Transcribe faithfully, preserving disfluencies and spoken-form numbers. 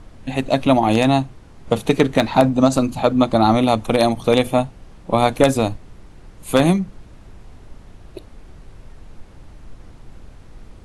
ريحة أكلة معينة، بفتكر كان حد مثلا صاحبنا كان عاملها بطريقة مختلفة، وهكذا. فاهم؟